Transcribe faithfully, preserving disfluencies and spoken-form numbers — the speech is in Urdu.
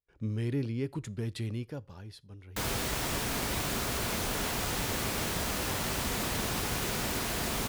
میرے لیے کچھ بے چینی کا باعث بن رہی ہے۔